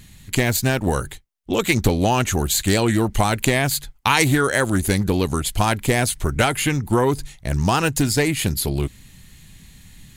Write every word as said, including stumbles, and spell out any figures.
Podcast Network. Looking to launch or scale your podcast? I Hear Everything delivers podcast production, growth, and monetization solutions.